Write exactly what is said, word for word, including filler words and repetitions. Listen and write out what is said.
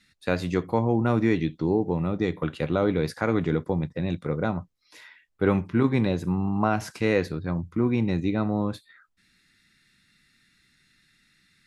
O sea, si yo cojo un audio de YouTube o un audio de cualquier lado y lo descargo, yo lo puedo meter en el programa. Pero un plugin es más que eso. O sea, un plugin es, digamos,